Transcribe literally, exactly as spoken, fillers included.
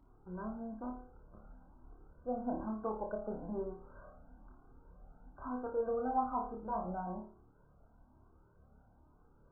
แล้วนี่ก็ยังเห็นทำตัวปกติดีใครจะไปรู้นะว่าเขาคิดแบบนั้น